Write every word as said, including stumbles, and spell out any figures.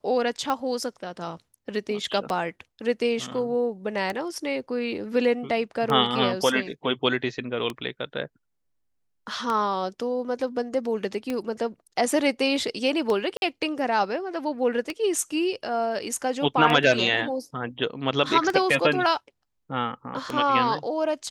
और अच्छा हो सकता था रितेश का अच्छा। पार्ट। रितेश को हाँ। वो बनाया ना उसने, कोई विलेन टाइप का हाँ रोल किया हाँ, है उसने। पॉलिटि कोई पॉलिटिशियन का रोल प्ले कर रहा है। हाँ तो मतलब बंदे बोल रहे थे कि मतलब ऐसे रितेश ये नहीं बोल रहे कि एक्टिंग खराब है, मतलब वो बोल रहे थे कि इसकी अ, इसका जो उतना पार्ट मजा नहीं लिया है ना आया। वो। हाँ, जो मतलब हाँ मतलब उसको एक्सपेक्टेशन। थोड़ा। हाँ हाँ, समझ गया हाँ मैं। और अच्छा